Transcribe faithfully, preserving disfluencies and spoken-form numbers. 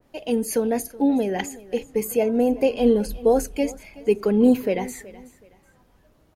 En zonas húmedas, especialmente en los bosques de coníferas.